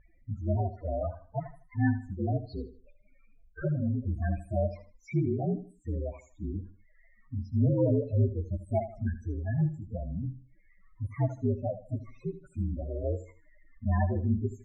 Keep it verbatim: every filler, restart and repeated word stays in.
Therefore, that has logic. Common is answered too late to rescue, and merely able to set materiality again, it has the effect of fixing those rather than